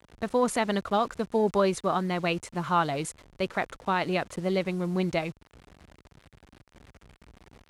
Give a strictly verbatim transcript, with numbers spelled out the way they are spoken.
Before seven o'clock, the four boys were on their way to the Harlows. They crept quietly up to the living room window.